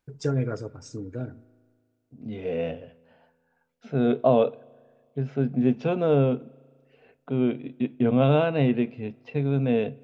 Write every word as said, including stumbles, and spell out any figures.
극장에 가서 봤습니다. 예. 그래서 어 그래서 이제 저는 그 여- 영화관에 이렇게 최근에